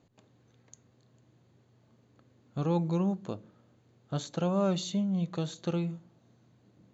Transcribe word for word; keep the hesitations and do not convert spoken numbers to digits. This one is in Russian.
рок группа острова осенние костры